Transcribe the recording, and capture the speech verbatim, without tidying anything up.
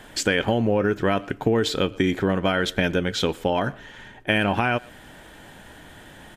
stay-at-home order throughout the course of the coronavirus pandemic so far. And Ohio